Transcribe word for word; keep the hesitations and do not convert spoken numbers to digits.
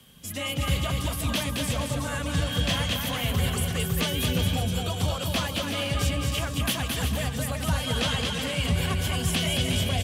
Standing in your pussy rappers, don't remind me of a dying friend. I spit flames in the booth, go call the fireman. Carry tight rappers like liar, liar, damn. I can't stand these rappers.